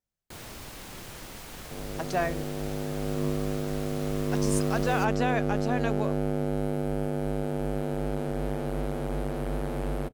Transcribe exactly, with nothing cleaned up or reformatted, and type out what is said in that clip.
I don't. I just. I don't. I don't. I don't know what.